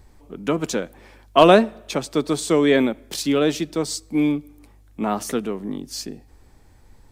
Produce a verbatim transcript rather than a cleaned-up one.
Dobře, ale často to jsou jen příležitostní následovníci.